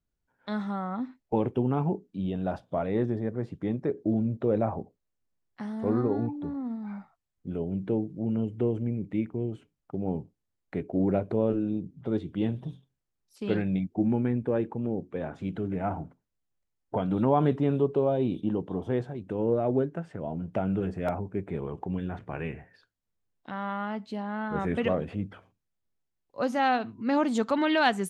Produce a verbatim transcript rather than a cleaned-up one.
Ajá. corto un ajo y en las paredes de ese recipiente unto el ajo, solo lo unto. Ah. Lo unto unos dos minuticos, como que cubra todo el recipiente, pero Sí. en ningún momento hay como pedacitos de ajo. Cuando uno va metiendo todo ahí y lo procesa y todo da vueltas, se va untando ese ajo que quedó como en las paredes. Ah, Pues ya. es Pero, suavecito. o sea, mejor dicho, ¿cómo lo haces?